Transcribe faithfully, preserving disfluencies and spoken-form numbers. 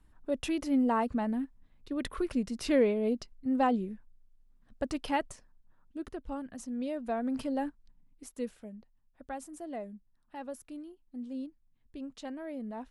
Were treated in like manner, they would quickly deteriorate in value. But the cat, looked upon as a mere vermin-killer, is different, her presence alone, however skinny and lean, being generally enough